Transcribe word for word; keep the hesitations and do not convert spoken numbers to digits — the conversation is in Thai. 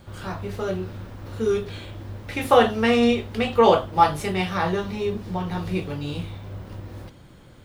ค่ะพี่เฟิร์นคือพี่เฟิร์นไม่ไม่โกรธมอนใช่ไหมคะเรื่องที่มอนทำผิดวันนี้